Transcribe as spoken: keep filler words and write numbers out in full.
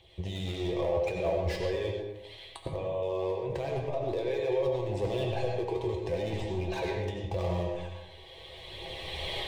دي اه كده عوم شوية. آه وانت عارف بقى القراية برضه من زمان بحب كتب التاريخ والحاجات دي. انت